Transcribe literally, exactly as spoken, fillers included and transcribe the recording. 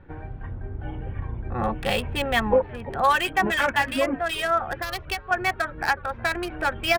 Ok, sí, mi amorcito. Ahorita me lo caliento yo. ¿Sabes qué? Ponme a, to a tostar mis tortillas